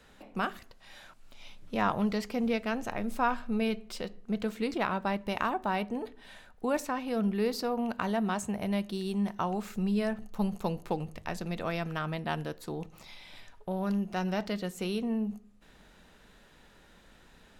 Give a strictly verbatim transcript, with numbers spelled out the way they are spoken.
macht. Ja, und das könnt ihr ganz einfach mit, mit der Flügelarbeit bearbeiten. Ursache und Lösung aller Massenenergien auf mir, Punkt, Punkt, Punkt, also mit eurem Namen dann dazu. Und dann werdet ihr sehen,